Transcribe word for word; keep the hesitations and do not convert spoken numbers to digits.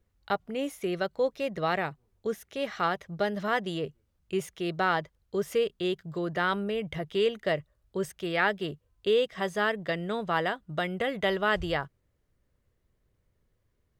अपने सेवकों के द्वारा, उसके हाथ बंधवा दिए, इसके बाद, उसे एक गोदाम में ढकेल कर, उसके आगे, एक हज़ार गन्नों वाला बंडल डलवा दिया।